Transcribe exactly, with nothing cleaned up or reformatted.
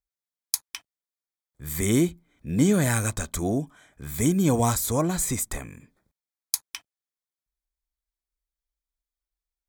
Thĩ nĩyo ya gatatũ thĩinĩ wa solar system.